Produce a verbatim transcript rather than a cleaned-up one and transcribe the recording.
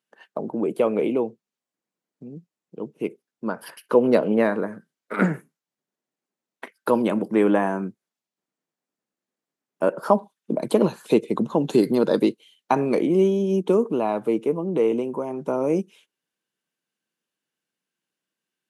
ông cũng bị cho nghỉ luôn. Ừm, đúng thiệt. Mà công nhận nha là công nhận một điều là ờ, không, bản chất là thiệt thì cũng không thiệt, nhưng mà tại vì anh nghĩ trước là vì cái vấn đề liên quan tới